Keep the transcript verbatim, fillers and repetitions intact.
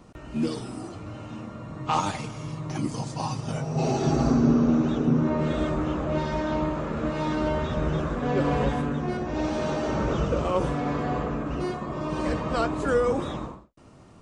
No. I am your father. No. No. It's not true.